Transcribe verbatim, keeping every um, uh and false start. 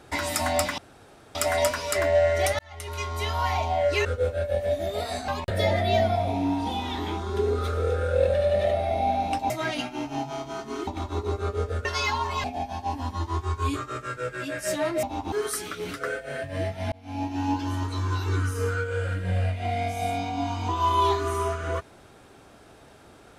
It sounds music.